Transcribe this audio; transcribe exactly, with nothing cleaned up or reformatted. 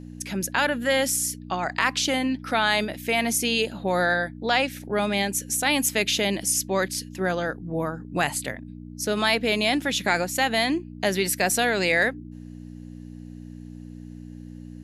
comes out of this are action, crime, fantasy, horror, life, romance, science fiction, sports, thriller, war, western. So in my opinion, for Chicago seven, as we discussed earlier,